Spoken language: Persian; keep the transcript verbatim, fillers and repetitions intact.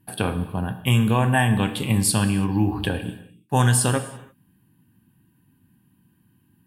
رفتار میکنن، انگار نه انگار که انسانی و روح داری. پورنستارا